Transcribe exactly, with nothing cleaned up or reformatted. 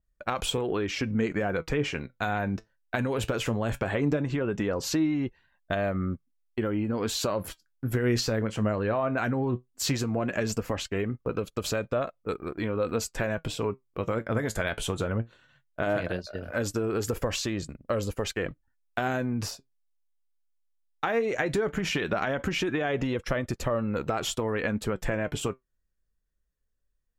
absolutely should make the adaptation. And I noticed bits from Left Behind in here, the D L C. Um, you know, you notice sort of various segments from early on. I know season one is the first game, but they've they've said that, that you know that this ten episode, I think it's ten episodes anyway. Uh, I think it is, yeah. As the as the first season or as the first game, and I I do appreciate that. I appreciate the idea of trying to turn that story into a ten episode